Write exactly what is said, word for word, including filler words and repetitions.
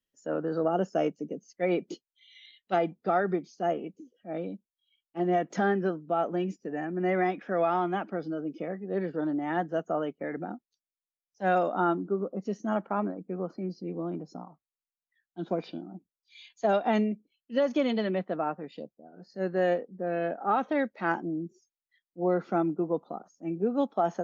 So there's a lot of sites that get scraped by garbage sites, right? And they have tons of bot links to them, and they rank for a while, and that person doesn't care because they're just running ads. That's all they cared about. So um, Google, it's just not a problem that Google seems to be willing to solve, unfortunately. So, and it does get into the myth of authorship, though. So the the author patents were from Google Plus, and Google Plus